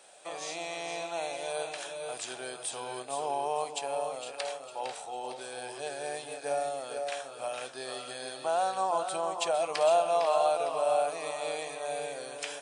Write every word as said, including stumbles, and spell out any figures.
اجرتونو کرد با خود حیدر، پرده من و تو کربلا اربعین.